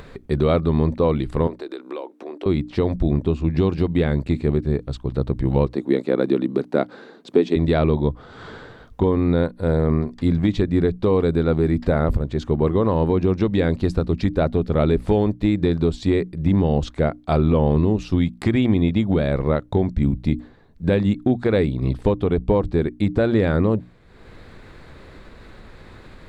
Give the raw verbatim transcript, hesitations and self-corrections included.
Edoardo Montolli, fronte del blog punto it, c'è un punto su Giorgio Bianchi che avete ascoltato più volte qui anche a Radio Libertà, specie in dialogo con ehm, il vice direttore della Verità, Francesco Borgonovo. Giorgio Bianchi è stato citato tra le fonti del dossier di Mosca all'ONU sui crimini di guerra compiuti dagli ucraini. Il fotoreporter italiano